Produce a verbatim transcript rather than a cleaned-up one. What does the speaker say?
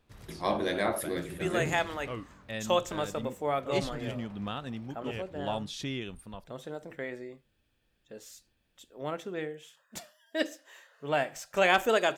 Habe deine Abzüge. Ik feel like having like oh, en, taught to myself uh, before I go. Is dus nu op de maan en die moet nog yeah. lanceren vanaf. Don't say nothing crazy. Just one or two beers. Relax. Like I feel like I